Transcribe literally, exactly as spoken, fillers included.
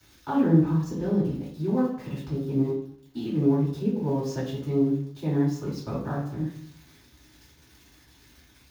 utter impossibility that York could have taken it, even were he capable of such a thing, generously spoke Arthur.